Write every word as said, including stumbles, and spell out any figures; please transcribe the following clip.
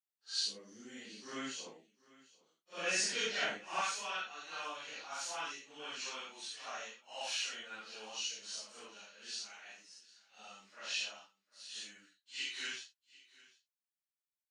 So really brutal. But it's a good game. I find, I know I get, I find it more enjoyable to play it off stream than to do on stream, because I feel that there is that added um, pressure to get good.